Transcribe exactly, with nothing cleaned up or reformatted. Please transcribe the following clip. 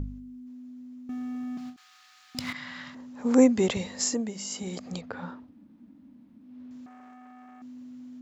выбери собеседника